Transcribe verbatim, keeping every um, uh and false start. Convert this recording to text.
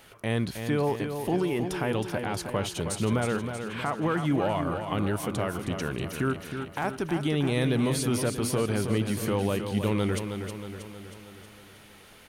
and feel fully entitled to ask questions, no matter how, where you are on your photography journey. If you're at the beginning end and most of this episode has made you feel like you don't understand,